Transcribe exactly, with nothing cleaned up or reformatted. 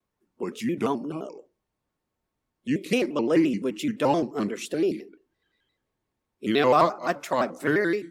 what you don't know. You can't believe what you don't understand. You know, I, I tried very